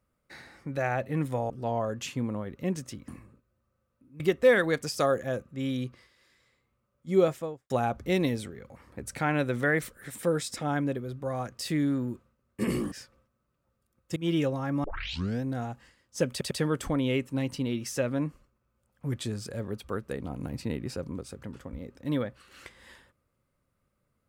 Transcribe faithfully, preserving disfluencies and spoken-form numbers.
that involve large humanoid entities. To get there, we have to start at the U F O flap in Israel. It's kind of the very f- first time that it was brought to, to media limelight in uh, September twenty-eighth, nineteen eighty-seven, which is Everett's birthday, not nineteen eighty-seven, but September twenty-eighth. Anyway,